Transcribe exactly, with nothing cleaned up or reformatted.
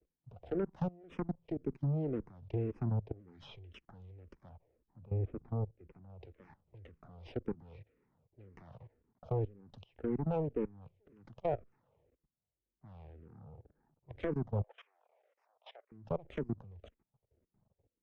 この単語を喋ってるときに、なんか電車の音も一緒に聞こえるなとか、電車通ってたなとか、なんかこう、外で、なんか、声の音聞こえるなみたいなのとか、あの、家族は、近くにいたら家族の